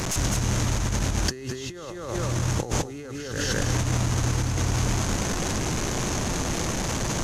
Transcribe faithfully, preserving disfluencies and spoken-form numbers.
Ты чё, охуевшая?